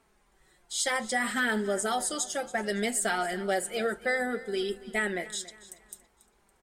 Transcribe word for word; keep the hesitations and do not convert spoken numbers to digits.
Shah Jahan was also struck by the missile and was irreparably damaged.